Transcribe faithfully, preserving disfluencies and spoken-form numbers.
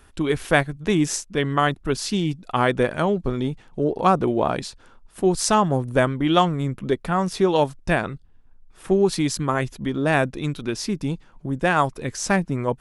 To effect this, they might proceed either openly or otherwise. For some of them belonging to the Council of Ten, forces might be led into the city without exciting